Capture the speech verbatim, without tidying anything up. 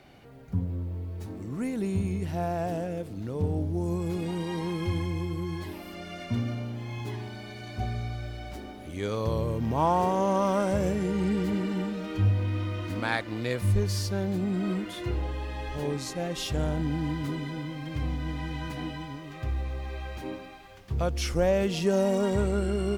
really have no worth. You're mine, magnificent possession, a treasure